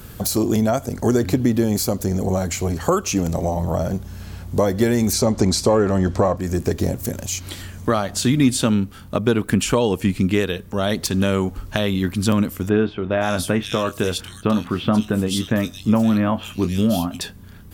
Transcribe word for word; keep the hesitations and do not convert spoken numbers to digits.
absolutely nothing. Or they could be doing something that will actually hurt you in the long run by getting something started on your property that they can't finish. Right. So you need some a bit of control if you can get it, right? To know, hey, you can zone it for this or that. If they start to zone it for something that you think no one else would want,